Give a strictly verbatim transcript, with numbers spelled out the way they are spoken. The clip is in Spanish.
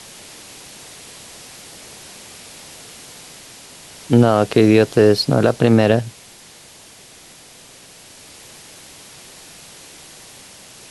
No, qué idiotez, no la primera.